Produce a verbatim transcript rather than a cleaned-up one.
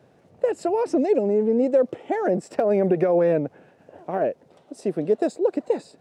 That's so awesome. They don't even need their parents telling them to go in. All right, let's see if we can get this. Look at this.